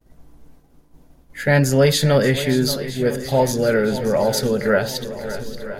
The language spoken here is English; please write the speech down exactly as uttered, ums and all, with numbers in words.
Translational issues with Paul's letters were also addressed.